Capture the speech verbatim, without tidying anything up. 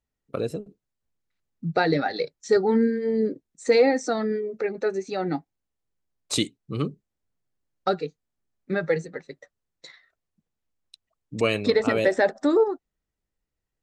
¿Parece? Vale, vale. Según sé, son preguntas de sí o no. Sí. Ujú. Ok, me parece perfecto. Bueno, ¿Quieres a ver. empezar tú?